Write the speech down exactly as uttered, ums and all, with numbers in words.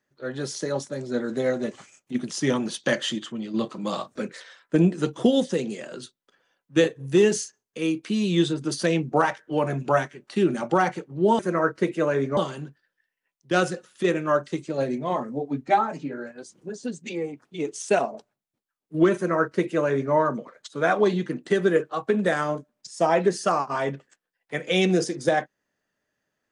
They're just sales things that are there that you can see on the spec sheets when you look them up. But the, the cool thing is that this A P uses the same bracket one and bracket two. Now, bracket one with an articulating one doesn't fit an articulating arm. What we've got here is this is the A P itself with an articulating arm on it. So that way you can pivot it up and down, side to side, and aim this exact